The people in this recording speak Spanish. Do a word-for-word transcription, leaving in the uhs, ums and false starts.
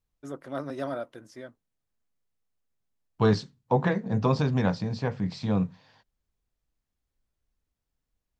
Es lo que más me llama la atención. Pues, ok, entonces mira, ciencia ficción.